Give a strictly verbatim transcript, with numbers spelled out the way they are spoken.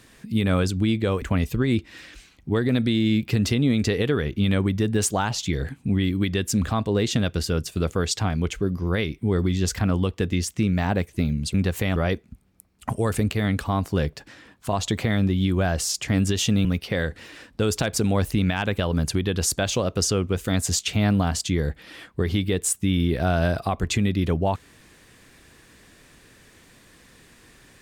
you know, as we go at twenty-three, we're going to be continuing to iterate. You know, we did this last year. We we did some compilation episodes for the first time, which were great, where we just kind of looked at these thematic themes into family, right? Orphan care and conflict, foster care in the U S, transitioning care, those types of more thematic elements. We did a special episode with Francis Chan last year, where he gets the uh, opportunity to walk